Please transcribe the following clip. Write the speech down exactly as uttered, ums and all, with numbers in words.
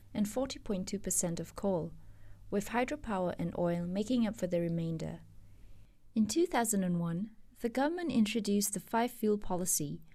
and forty point two percent of coal, with hydropower and oil making up for the remainder. In two thousand one, the government introduced the five-fuel policy,